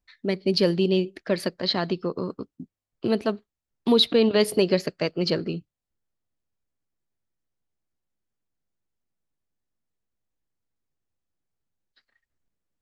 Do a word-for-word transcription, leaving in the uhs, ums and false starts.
मैं इतनी जल्दी नहीं कर सकता शादी को, अ, मतलब मुझ पे इन्वेस्ट नहीं कर सकता इतनी जल्दी।